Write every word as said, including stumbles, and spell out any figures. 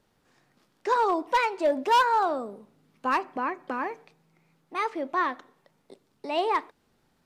Go, Banjo, go! Bark, bark, bark. Matthew barked. Lấy